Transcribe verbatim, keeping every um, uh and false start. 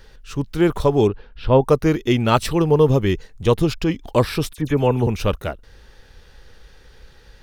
সূত্রের খবর, শওকতের এই নাছোড় মনোভাবে যথেষ্টই অস্বস্তিতে মনমোহন সরকার